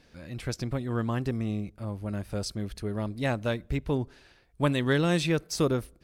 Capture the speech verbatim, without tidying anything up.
Interesting point. You're reminding me of when I first moved to Iran. Yeah, like people, when they realize you're sort of